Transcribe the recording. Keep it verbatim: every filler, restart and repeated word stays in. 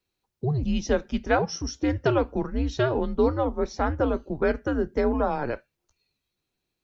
Un llis arquitrau sustenta la cornisa on dóna el vessant de la coberta de teula àrab.